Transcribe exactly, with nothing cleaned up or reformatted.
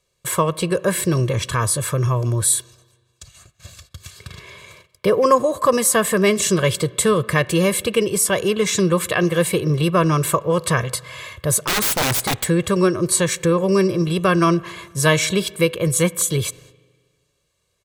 Sofortige Öffnung der Straße von Hormuz. Der UNO-Hochkommissar für Menschenrechte Türk hat die heftigen israelischen Luftangriffe im Libanon verurteilt. Das Ausmaß der Tötungen und Zerstörungen im Libanon sei schlichtweg entsetzlich,